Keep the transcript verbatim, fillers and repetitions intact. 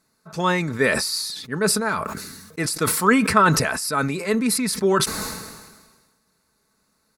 playing this, you're missing out. It's the free contest on the N B C Sports